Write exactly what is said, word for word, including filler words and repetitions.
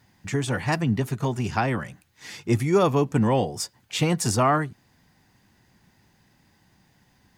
Managers are having difficulty hiring. If you have open roles, chances are